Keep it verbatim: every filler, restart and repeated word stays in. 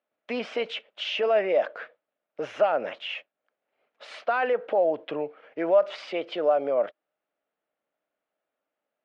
тысяч человек за ночь. Встали поутру, и вот все тела мертвы.